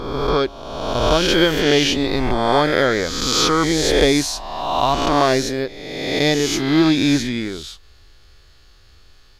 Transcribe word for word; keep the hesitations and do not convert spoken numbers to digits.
put a bunch of information in one area, serving space, optimize it, and it's really easy to use.